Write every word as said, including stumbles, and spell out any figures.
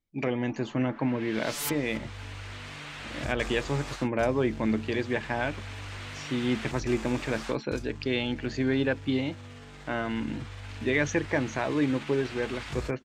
realmente es una comodidad que a la que ya estás acostumbrado, y cuando quieres viajar sí te facilita mucho las cosas, ya que inclusive ir a pie um, llega a ser cansado y no puedes ver las cosas